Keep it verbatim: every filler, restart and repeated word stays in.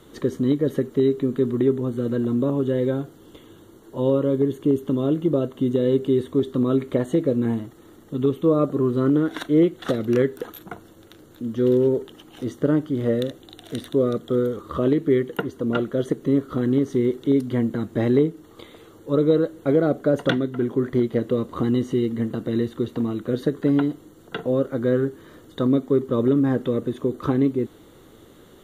Discuss नहीं कर सकते क्योंकि वीडियो बहुत ज़्यादा लंबा हो जाएगा। और अगर इसके इस्तेमाल की बात की जाए कि इसको इस्तेमाल कैसे करना है, तो दोस्तों आप रोज़ाना एक टैबलेट जो इस तरह की है इसको आप खाली पेट इस्तेमाल कर सकते हैं खाने से एक घंटा पहले। और अगर अगर आपका स्टमक बिल्कुल ठीक है तो आप खाने से एक घंटा पहले इसको इस्तेमाल कर सकते हैं। और अगर स्टमक कोई प्रॉब्लम है तो आप इसको खाने के